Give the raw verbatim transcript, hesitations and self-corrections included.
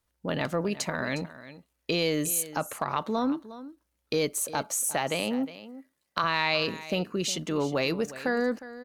whenever we turn is a problem. It's upsetting. I think we should do away with curb